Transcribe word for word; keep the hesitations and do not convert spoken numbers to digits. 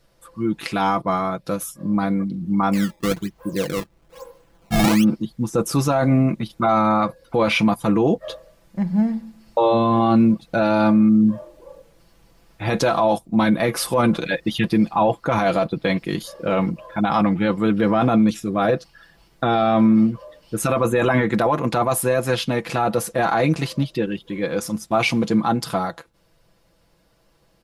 früh klar war, dass mein Mann der Richtige ist. Ähm, ich muss dazu sagen, ich war vorher schon mal verlobt Mhm. und ähm, hätte auch mein Ex-Freund, äh, ich hätte ihn auch geheiratet, denke ich. Ähm, keine Ahnung, wir, wir wir waren dann nicht so weit. Ähm, das hat aber sehr lange gedauert und da war es sehr, sehr schnell klar, dass er eigentlich nicht der Richtige ist. Und zwar schon mit dem Antrag.